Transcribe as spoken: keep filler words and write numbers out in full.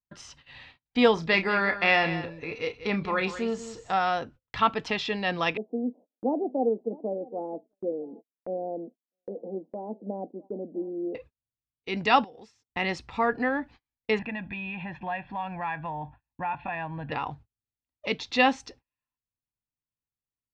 feels bigger and it embraces uh, competition and legacy. Roger Federer is going to play his last game, and his last match is going to be in doubles, and his partner is going to be his lifelong rival, Rafael Nadal. It's just